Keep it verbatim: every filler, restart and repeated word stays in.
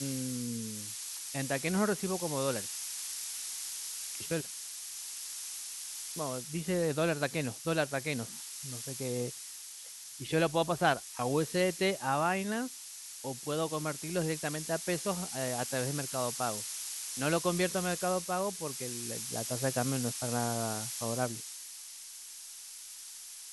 Mm, en taquenos lo recibo como dólar. Suel- No, dice dólar taquenos, dólar taquenos. No sé qué. Y yo lo puedo pasar a U S D T, a Binance, o puedo convertirlos directamente a pesos eh, a través de Mercado Pago. No lo convierto a Mercado Pago porque el- la tasa de cambio no es para nada favorable.